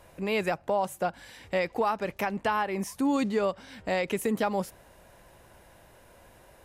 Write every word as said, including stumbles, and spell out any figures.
apposta eh, qua per cantare in studio, eh, che sentiamo